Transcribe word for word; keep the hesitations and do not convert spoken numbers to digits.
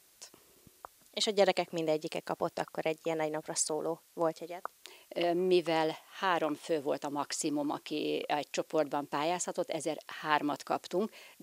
És a gyerekek mindegyike kapott akkor egy ilyen egy napra szóló voltjegyet? Mivel három fő volt a maximum, aki egy csoportban pályázhatott, ezért hármat kaptunk,